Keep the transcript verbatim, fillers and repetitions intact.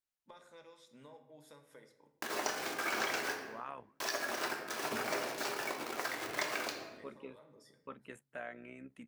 Pájaros no usan Facebook. Wow. Porque, porque están en,